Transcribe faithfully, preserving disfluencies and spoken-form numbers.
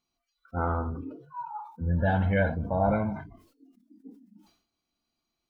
Um, and then down here at the bottom,